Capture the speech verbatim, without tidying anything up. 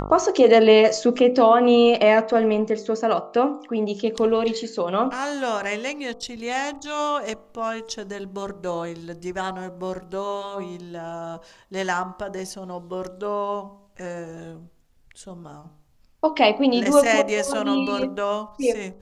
Posso chiederle su che toni è attualmente il suo salotto? Quindi che colori ci sono? Allora, il legno è ciliegio e poi c'è del bordeaux, il divano è bordeaux, il, eh, le lampade sono bordeaux, eh, insomma, Ok, quindi le due sedie sono colori. bordeaux, Sì. sì.